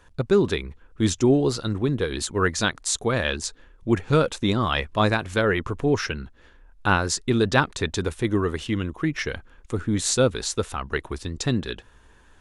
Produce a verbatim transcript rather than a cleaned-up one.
A building whose doors and windows were exact squares would hurt the eye by that very proportion, as ill-adapted to the figure of a human creature for whose service the fabric was intended.